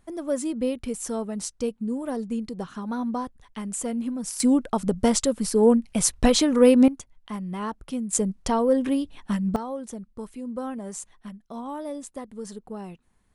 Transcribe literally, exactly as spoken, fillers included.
Then the Wazir bade his servants take Nur al-Din to the hammam bath and send him a suit of the best of his own, a special raiment, and napkins and towelry and bowls and perfume burners and all else that was required.